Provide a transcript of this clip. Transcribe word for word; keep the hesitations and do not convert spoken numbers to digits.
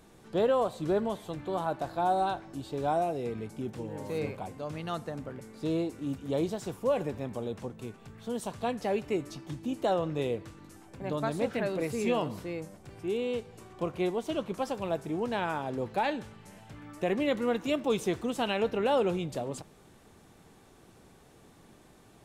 Pero si vemos, son todas atajadas y llegadas del equipo sí, local. Dominó Temperley. Sí, y, y ahí se hace fuerte Temperley, porque son esas canchas, viste, chiquititas donde, donde meten reducido, presión. Sí. Sí, porque vos sabés lo que pasa con la tribuna local. Termina el primer tiempo y se cruzan al otro lado los hinchas. ¿Vos